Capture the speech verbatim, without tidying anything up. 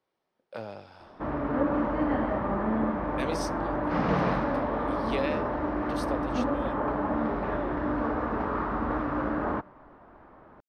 emisní povolenky je dostatečný